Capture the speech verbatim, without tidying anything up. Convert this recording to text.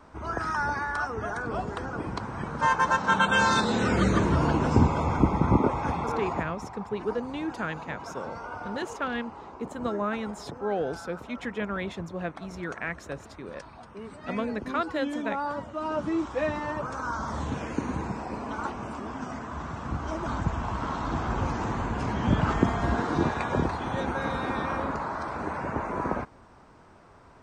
State House, complete with a new time capsule. And this time, it's in the Lion's Scroll, so future generations will have easier access to it. Among the contents of that...